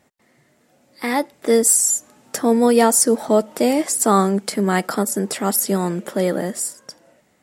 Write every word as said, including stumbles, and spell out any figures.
Add this Tomoyasu Hotte song to my Concentración playlist.